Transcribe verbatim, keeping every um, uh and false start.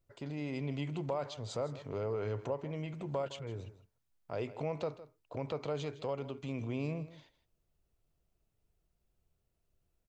aquele inimigo do Batman, sabe? É, é o próprio inimigo do Batman mesmo. Aí conta, conta a trajetória do Pinguim.